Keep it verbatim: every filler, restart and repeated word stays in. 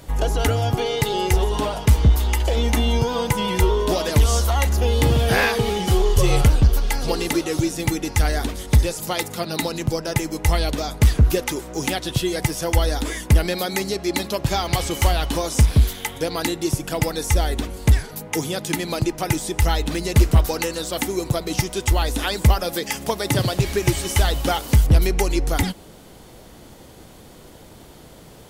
That's what I'm paying is over. Anything you want is over. What else? Just ask me when it's over. Yeah. Money be the reason we retire. Despite kind of money, brother, they require back. Get to Uhiacha tree at his wire. Yamema menye be mental car, maso fire cause. Them money this he can on the side. Ohia to me my nipa lucy pride. Menye dipa bonen and so I feel when come shoot it twice. I'm proud of it. Poverty my nipa lucy side back. Yame bonipa.